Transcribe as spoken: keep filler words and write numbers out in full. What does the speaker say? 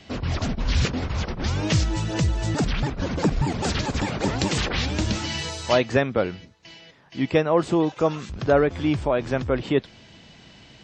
For example, you can also come directly, for example, here